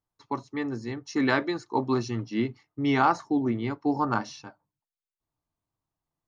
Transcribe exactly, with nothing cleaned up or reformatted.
спортсменӗсем Челябинск облаҫӗнчи Миас хулине пулханаҫҫӗ.